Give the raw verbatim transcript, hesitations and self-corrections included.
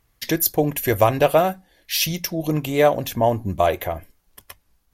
Stützpunkt für Wanderer, Skitourengeher und Mountainbiker.